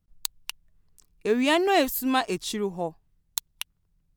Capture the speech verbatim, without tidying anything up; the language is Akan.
Ewia no a esuma ekyir hɔ.